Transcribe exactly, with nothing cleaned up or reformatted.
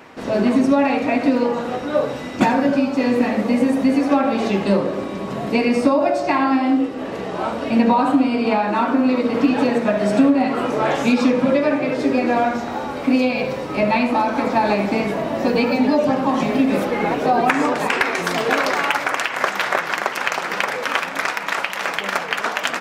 So this is what I try to tell the teachers, and this is this is what we should do. There is so much talent in the Boston area, not only with the teachers but the students. We should put our heads together, create a nice orchestra like this, so they can go perform everywhere. So one more time.